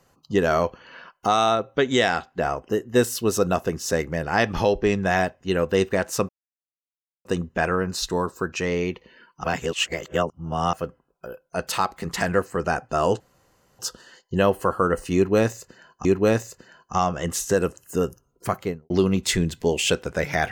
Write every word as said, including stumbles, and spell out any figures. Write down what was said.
you know. Uh, but yeah, no, th- this was a nothing segment. I'm hoping that, you know, they've got something better in store for Jade. Uh, he'll get off a, a top contender for that belt, you know, for her to feud with, feud with, um, instead of the fucking Looney Tunes bullshit that they had